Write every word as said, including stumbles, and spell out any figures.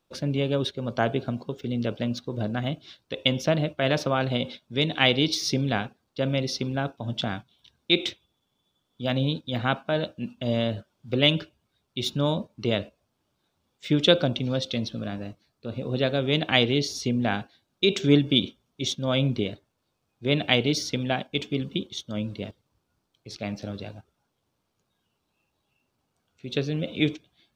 Instruction दिया गया उसके मुताबिक हमको फिल इन द ब्लैंक्स को भरना है। तो आंसर है, पहला सवाल है व्हेन आई रीच शिमला, जब मैं शिमला पहुंचा, इट यानी यहाँ पर blank snow their future continuous tense में बनाना है, तो हो जाएगा when I reach Shimla it will be snowing there, when I reach Shimla it will be snowing there, इसका आंसर हो जाएगा। फ्यूचर में इट